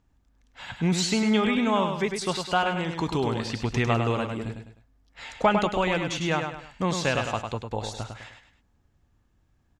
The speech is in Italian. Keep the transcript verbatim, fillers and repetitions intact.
Un signorino avvezzo a stare nel cotone, si poteva allora dire. Quanto poi a Lucia non s'era fatto apposta.